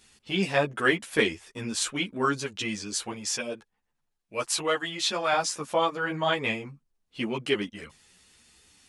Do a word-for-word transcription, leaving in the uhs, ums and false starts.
He had great faith in the sweet words of Jesus when he said, "Whatsoever ye shall ask the Father in my name, he will give it you."